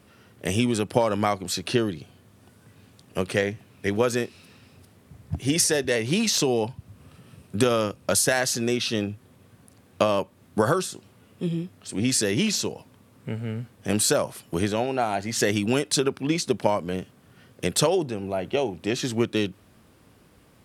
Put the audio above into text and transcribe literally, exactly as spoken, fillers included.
and he was a part of Malcolm's security. Okay? They wasn't... He said that he saw the assassination uh, rehearsal. Mm-hmm. That's what he said he saw mm-hmm. himself with his own eyes. He said he went to the police department and told them, like, yo, this is what they're